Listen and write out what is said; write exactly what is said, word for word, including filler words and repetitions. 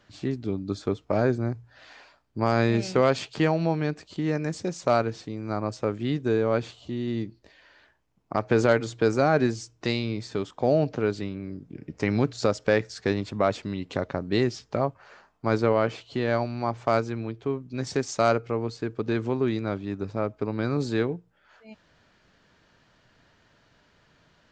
do, dos seus pais, né? Mas eu Sim. acho que é um momento que é necessário, assim, na nossa vida. Eu acho que, apesar dos pesares, tem seus contras, em, e tem muitos aspectos que a gente bate meio que a cabeça e tal. Mas eu acho que é uma fase muito necessária para você poder evoluir na vida, sabe? Pelo menos eu.